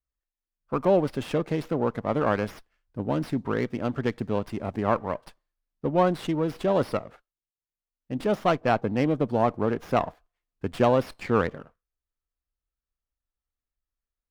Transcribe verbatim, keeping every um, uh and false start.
Her goal was to showcase the work of other artists, the ones who braved the unpredictability of the art world, the ones she was jealous of. And just like that, the name of the blog wrote itself, The Jealous Curator.